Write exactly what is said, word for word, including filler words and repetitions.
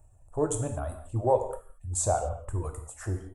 Towards midnight, he woke and sat up to look at the tree.